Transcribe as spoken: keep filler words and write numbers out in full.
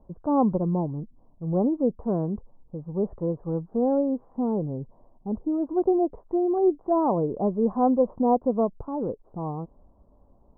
was gone but a moment, and when he returned, his whiskers were very shiny, and he was looking extremely jolly as he hummed a snatch of a pirate song.